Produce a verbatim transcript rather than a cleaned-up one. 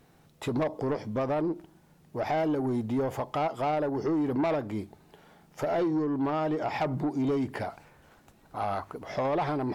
timo qurux badan waxaa la weydiiyo faqaala wuxuu yiri malagi fa ayul maali ahabbu ilayka xoolahana